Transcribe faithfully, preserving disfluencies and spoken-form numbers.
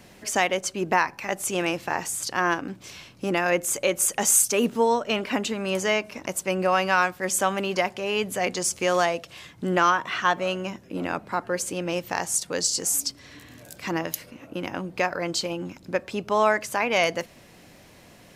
Excited to be back at C M A Fest. Um, you know, it's it's a staple in country music. It's been going on for so many decades. I just feel like not having, you know, a proper C M A Fest was just kind of, you know, gut-wrenching. But people are excited.